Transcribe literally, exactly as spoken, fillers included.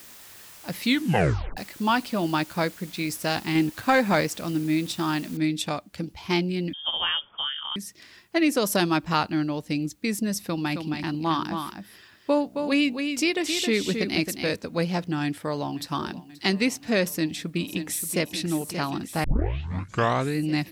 A few months back, Mike Hill, my co-producer and co-host on the Moonshine Moonshot companion, and he's also my partner in all things business, filmmaking, filmmaking and life. And life. Well, well we, we did a did shoot, a shoot with an with expert an that we have known for a long time, long time. and this person should be exceptional should be talent. They got it in their